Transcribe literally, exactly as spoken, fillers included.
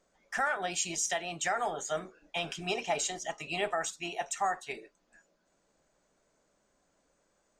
Currently, she is studying journalism and communications at the University of Tartu.